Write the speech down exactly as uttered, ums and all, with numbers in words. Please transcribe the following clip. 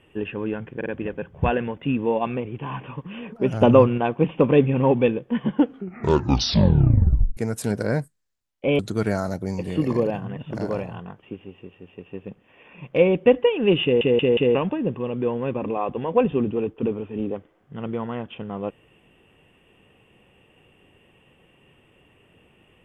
le ci voglio anche capire per quale motivo ha meritato questa Eh, donna questo premio Nobel. che nazionalità è? È, Sudcoreana, è quindi... sudcoreana, è eh, sudcoreana, sì, sì, sì, sì, sì, sì, sì. E per te invece, c'è, c'è- c'è- tra un po' di tempo che non abbiamo mai parlato, ma quali sono le tue letture preferite? Non abbiamo mai accennato.